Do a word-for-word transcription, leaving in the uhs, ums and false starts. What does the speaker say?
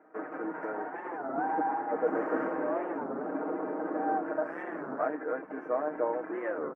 Might have designed all the